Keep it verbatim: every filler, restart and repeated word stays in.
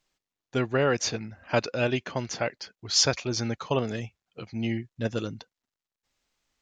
The Raritan had early contact with settlers in the colony of New Netherland.